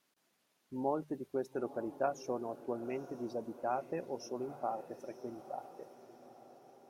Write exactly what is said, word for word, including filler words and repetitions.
Molte di queste località sono attualmente disabitate o solo in parte frequentate.